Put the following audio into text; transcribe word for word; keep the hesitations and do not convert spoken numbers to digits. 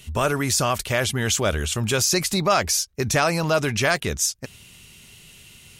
Buttery soft cashmere sweaters from just sixty bucks. Italian leather jackets.